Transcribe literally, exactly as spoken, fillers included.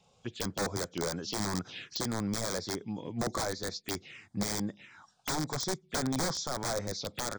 nyt sen pohjatyön sinun, sinun mielesi mukaisesti, niin onko sitten jossain vaiheessa tarkoitus